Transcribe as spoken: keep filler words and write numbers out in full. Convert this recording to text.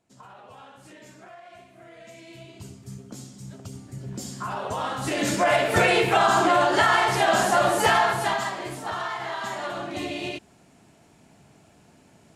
I want to break free. I want to break free from your lies. You're so self-satisfied. I don't need.